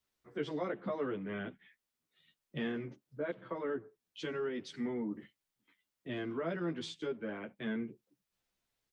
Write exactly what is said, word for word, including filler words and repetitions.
There's a lot of color in that, and that color generates mood. And Ryder understood that, and